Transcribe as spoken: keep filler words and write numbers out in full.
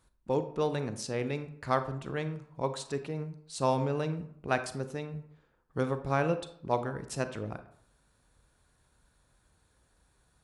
boat building and sailing, carpentering, hog sticking, sawmilling, blacksmithing, river pilot, logger, et cetera.